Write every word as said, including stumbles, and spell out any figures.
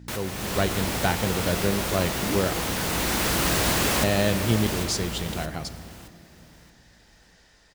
go right in, back into the bedroom, like, where, and he immediately saged the entire house.